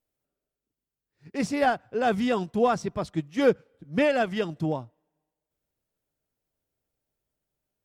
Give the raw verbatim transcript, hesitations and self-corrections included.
Et c'est la, la vie en toi, c'est parce que Dieu met la vie en toi.